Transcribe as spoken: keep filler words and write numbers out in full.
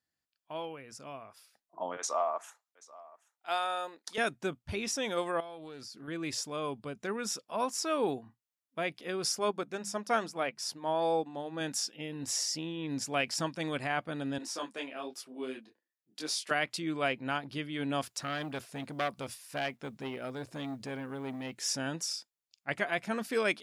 Always off. Always off. Always off. Um, yeah, the pacing overall was really slow, but there was also, like, it was slow, but then sometimes, like, small moments in scenes, like, something would happen and then something else would distract you, like, not give you enough time to think about the fact that the other thing didn't really make sense. I, I kind of feel like